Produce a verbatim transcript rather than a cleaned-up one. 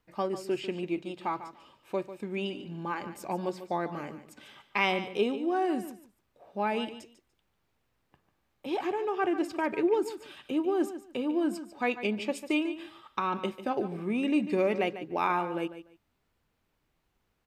call it social media detox for three months, almost four months. And it was quite, I don't know how to describe it. It was, it was, it was quite interesting. Um, it felt really good. Like, wow, like